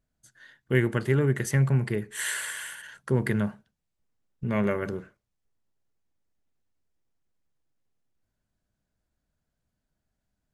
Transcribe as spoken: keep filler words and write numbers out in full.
Porque compartir la ubicación como que, como que no, no, la verdad.